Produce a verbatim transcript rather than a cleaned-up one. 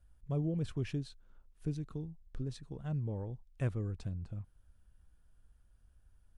My warmest wishes, physical, political and moral, ever attend her.